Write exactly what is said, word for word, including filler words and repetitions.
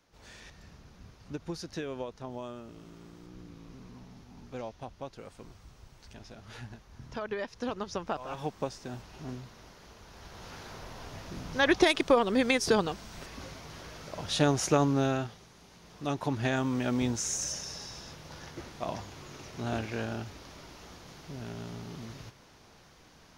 Det positiva var att han var en bra pappa, tror jag, för mig, kan jag säga. Tar du efter honom som pappa? Ja, jag hoppas det. Men... När du tänker på honom, hur minns du honom? Ja, känslan eh, när han kom hem, jag minns ja, den här... Eh, eh,